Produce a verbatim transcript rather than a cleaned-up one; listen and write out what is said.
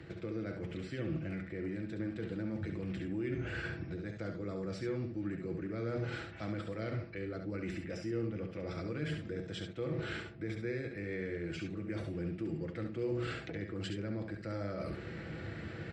sector de la construcción, en el que evidentemente tenemos que contribuir desde esta colaboración público-privada a mejorar eh, la cualificación de los trabajadores de este sector desde eh, su propia juventud. Por tanto, eh, consideramos que esta